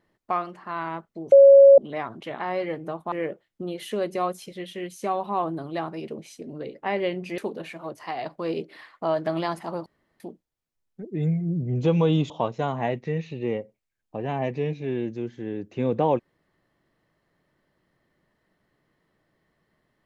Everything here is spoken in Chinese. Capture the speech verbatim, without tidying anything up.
帮他补能量。这 I 人的话是你社交其实是消耗能量的一种行为 ，I 人只处的时候才会呃能量才会复。嗯，你这么一说，好像还真是这，好像还真是就是挺有道理。